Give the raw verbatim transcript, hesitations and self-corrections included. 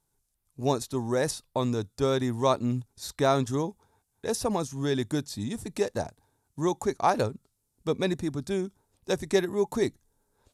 wants to rest on the dirty, rotten scoundrel. There's someone's really good to you. You forget that real quick. I don't, but many people do. They forget it real quick.